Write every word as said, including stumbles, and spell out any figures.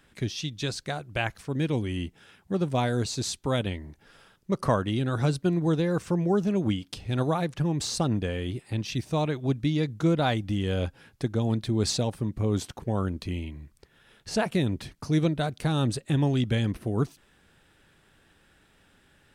because she just got back from Italy, where the virus is spreading. McCarty and her husband were there for more than a week and arrived home Sunday, and she thought it would be a good idea to go into a self-imposed quarantine. Second, Cleveland dot com's Emily Bamforth.